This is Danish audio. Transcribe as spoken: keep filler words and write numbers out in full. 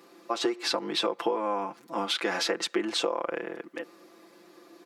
også ikke, som vi så prøver at skal have sat i spil. Så, øh, men